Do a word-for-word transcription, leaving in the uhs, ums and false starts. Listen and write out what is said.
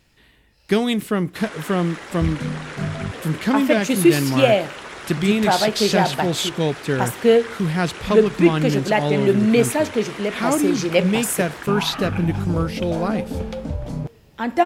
Going from from from from coming en fait, back from Denmark to being a successful sculptor who has public monuments all over the country. How do you make that first step into commercial life?